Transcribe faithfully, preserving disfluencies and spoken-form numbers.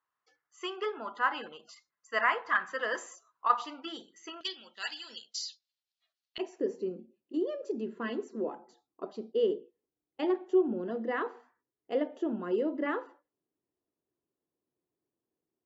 Single motor unit. So the right answer is option B, single motor unit. Next question. E M G defines what? Option A, electromonograph, electromyograph,